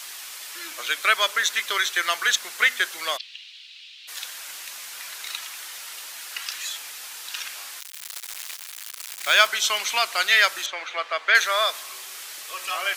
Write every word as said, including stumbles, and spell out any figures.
A že treba prísť tí, ktorí ste na blízku, príďte tu na. A ja by som šla, tá nie ja by som šla, tá beža. Ale